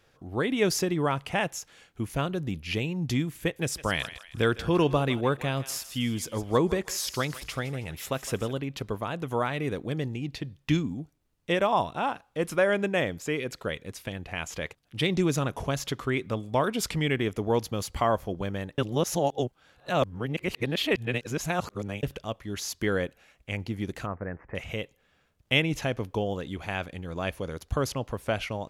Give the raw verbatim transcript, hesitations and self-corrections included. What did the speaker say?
Radio City Rockettes, who founded the Jane Doe fitness brand. Their total body workouts fuse aerobics, strength training, and flexibility to provide the variety that women need to do it all. Ah, it's there in the name. See, it's great. It's fantastic. Jane Doe is on a quest to create the largest community of the world's most powerful women. Lift up your spirit and give you the confidence to hit any type of goal that you have in your life, whether it's personal, professional,